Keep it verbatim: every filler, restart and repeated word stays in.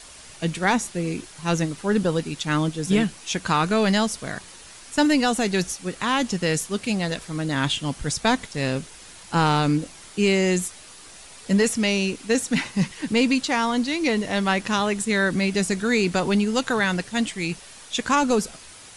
address the housing affordability challenges yeah. in Chicago and elsewhere. Something else I just would add to this, looking at it from a national perspective, um, is, and this may this may, may be challenging, and, and my colleagues here may disagree, but when you look around the country, Chicago's